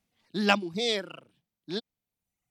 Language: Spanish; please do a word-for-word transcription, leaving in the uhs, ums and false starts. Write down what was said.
la mujer,